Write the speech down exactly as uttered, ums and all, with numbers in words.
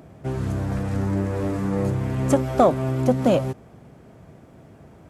จะตบจะเตะ